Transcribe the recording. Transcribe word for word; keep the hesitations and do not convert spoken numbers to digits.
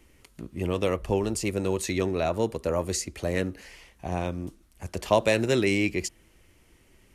you know, their opponents, even though it's a young level, but they're obviously playing um, at the top end of the league.